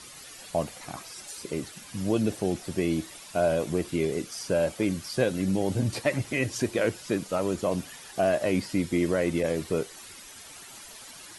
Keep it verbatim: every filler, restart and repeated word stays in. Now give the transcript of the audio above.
podcasts. It's wonderful to be uh, with you. It's uh, been certainly more than ten years ago since I was on uh, A C B Radio, but